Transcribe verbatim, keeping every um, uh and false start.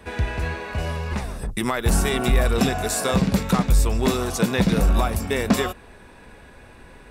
You might have seen me at a liquor store, copping some woods, a nigga, life been different.